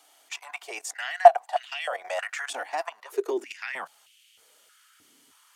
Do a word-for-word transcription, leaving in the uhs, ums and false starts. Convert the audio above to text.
which indicates nine out of ten hiring managers are having difficulty hiring.